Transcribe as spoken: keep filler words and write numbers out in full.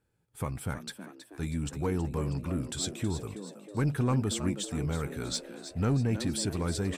Fun fact, they used whalebone glue to secure them. When Columbus reached the Americas, no native civilization